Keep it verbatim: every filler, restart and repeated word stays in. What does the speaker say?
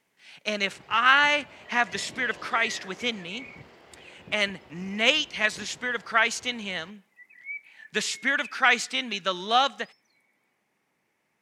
And if I have the Spirit of Christ within me, and Nate has the Spirit of Christ in him, the Spirit of Christ in me, the love that